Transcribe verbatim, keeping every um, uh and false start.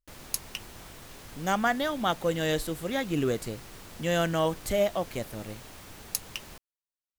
Ng'ama ne omako nyoyo sufuria gi lwete, nyoyono te okethore.